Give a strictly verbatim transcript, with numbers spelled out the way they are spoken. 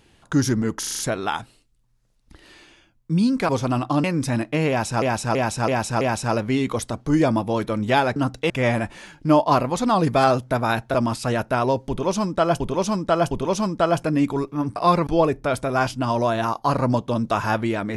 kysymyksellä. Minkä osanan ensin E S L, E S L, E S L, E S L, E S L viikosta pyjamavoiton jälkeen? No arvosana oli välttävä, että massa ja tämä lopputulos on tällaista, lopputulos on tällaista, lopputulos on tällaista niin kuin arvopuolittaista läsnäoloa ja armotonta häviämistä.